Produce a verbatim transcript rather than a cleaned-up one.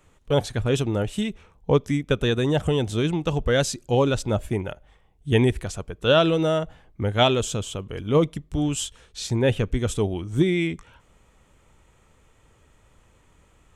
Πρέπει να ξεκαθαρίσω από την αρχή ότι τα τριάντα εννέα χρόνια της ζωής μου τα έχω περάσει όλα στην Αθήνα. Γεννήθηκα στα Πετράλωνα, μεγάλωσα στους Αμπελόκηπους, συνέχεια πήγα στο Γουδί.